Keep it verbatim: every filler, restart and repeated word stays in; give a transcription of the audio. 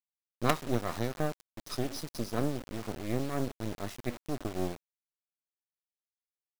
Nach ihrer Heirat betrieb sie zusammen mit ihrem Ehemann ein Architekturbüro.